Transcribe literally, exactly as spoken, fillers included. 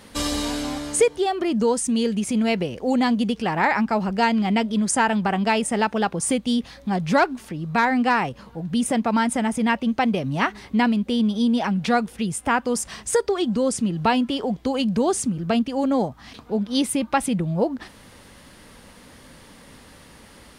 Setyembre dos mil diecinueve, unang gideklarar ang Kauhagan nga nag-inusarang barangay sa Lapu-Lapu City nga drug-free barangay. Ug bisan pa man sa nasinating pandemya, na-maintain niini ang drug-free status sa tuig dos mil twenty ug tuig dos mil twenty-one. Ug isip pa si Dungog,